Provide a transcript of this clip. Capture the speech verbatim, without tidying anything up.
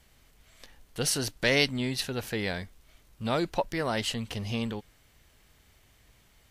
This is bad news for the Whio. No population can handle